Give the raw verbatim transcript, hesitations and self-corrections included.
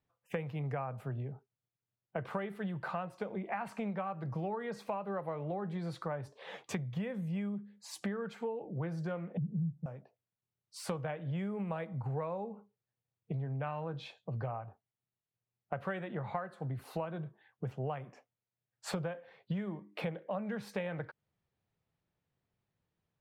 thanking God for you. I pray for you constantly, asking God, the glorious Father of our Lord Jesus Christ, to give you spiritual wisdom and insight so that you might grow in your knowledge of God. I pray that your hearts will be flooded with light so that you can understand the